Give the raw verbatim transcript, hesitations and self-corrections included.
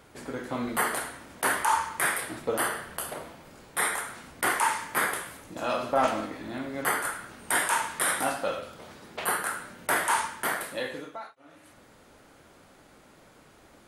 It's gonna come. Let's put it. Yeah, that was a bad one again. Yeah, we go. That's better. Yeah, because the back.